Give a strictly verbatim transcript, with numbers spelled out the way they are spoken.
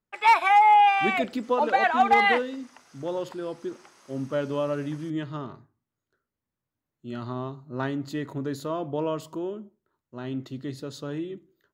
wicket किपरले appeal गर्दै बलर्सले appeal अम्पायरद्वारा review यहाँ यहाँ लाइन चेक हुँदैछ बलर्सको लाइन ठिकै छ सही